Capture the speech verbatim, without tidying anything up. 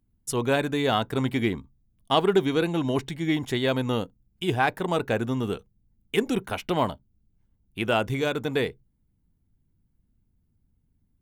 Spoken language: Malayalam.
സ്വകാര്യതയെ ആക്രമിക്കുകയും അവരുടെ വിവരങ്ങൾ മോഷ്ടിക്കുകയും ചെയ്യാമെന്ന് ഈ ഹാക്കർമാർ കരുതുന്നത് എന്തൊരു കഷ്ടമാണ്. ഇത് അധികാരത്തിന്റെ